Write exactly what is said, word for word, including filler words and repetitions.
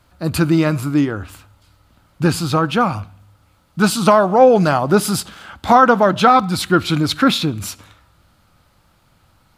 and to the ends of the earth. This is our job. This is our role now. This is part of our job description as Christians.